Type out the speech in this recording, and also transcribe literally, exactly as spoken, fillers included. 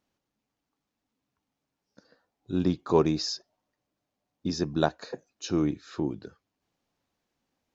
Licorice is a black chewy food.